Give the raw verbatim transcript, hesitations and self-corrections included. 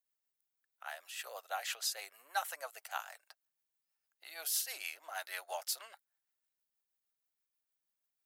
I am sure that I shall say nothing of the kind. You see, my dear Watson,